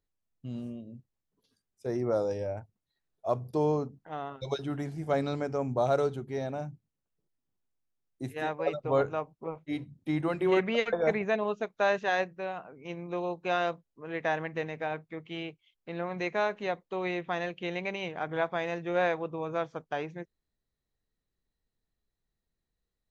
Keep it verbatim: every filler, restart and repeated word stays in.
हम्म। सही बात है यार। अब तो हाँ डब्ल्यू टी सी फाइनल में तो हम बाहर हो चुके हैं ना। इसके यार वही बाद तो अब मतलब टी टी ट्वेंटी ये वर्ल्ड भी कप एक आएगा। रीजन हो सकता है शायद इन लोगों का रिटायरमेंट लेने का, क्योंकि इन लोगों ने देखा कि अब तो ये फाइनल खेलेंगे नहीं, अगला फाइनल जो है वो दो हज़ार सत्ताईस में